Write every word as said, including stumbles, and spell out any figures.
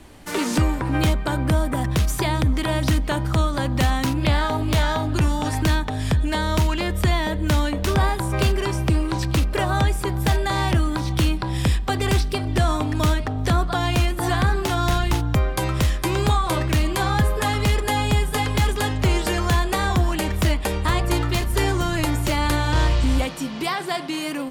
Идут непогода, вся дрожит от холода. Мяу-мяу, грустно на улице одной. Глазки грустючки просятся на ручки. Подружки в дом мой топает за мной. Мокрый нос, наверное, замерзла. Ты жила на улице, а теперь целуемся. Я тебя заберу.